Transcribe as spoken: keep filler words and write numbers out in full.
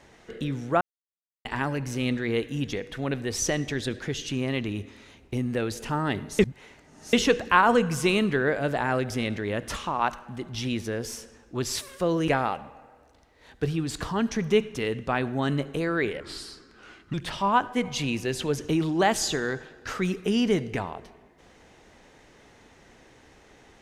erupted in Alexandria, Egypt, one of the centers of Christianity in those times. Bishop Alexander of Alexandria taught that Jesus was fully God, but he was contradicted by one Arius, who taught that Jesus was a lesser created God.